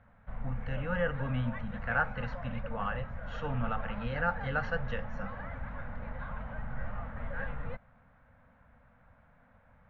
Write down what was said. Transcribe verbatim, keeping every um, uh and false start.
Ulteriori argomenti di carattere spirituale sono la preghiera e la saggezza.